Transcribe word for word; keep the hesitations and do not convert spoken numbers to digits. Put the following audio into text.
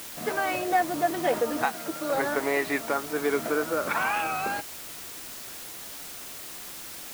Também dava, dava jeito, do ah, que for. Mas também é giro, estamos a ver a fotografia.